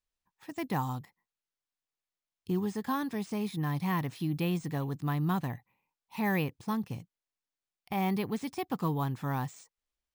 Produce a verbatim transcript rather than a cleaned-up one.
for the dog. It was a conversation I'd had a few days ago with my mother, Harriet Plunkett, and it was a typical one for us.